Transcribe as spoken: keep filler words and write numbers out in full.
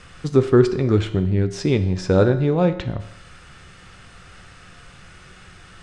He was the first Englishman he had seen, he said, and he liked him.